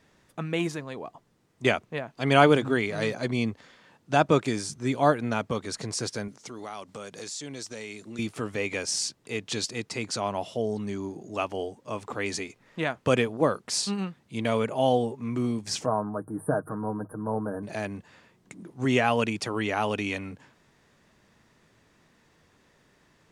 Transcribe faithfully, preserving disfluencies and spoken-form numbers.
amazingly well. Yeah. Yeah. I mean, I would agree. I, I mean, that book is, the art in that book is consistent throughout, but as soon as they leave for Vegas, it just, it takes on a whole new level of crazy. Yeah. But it works. Mm-hmm. You know, it all moves from, like you said, from moment to moment and reality to reality, and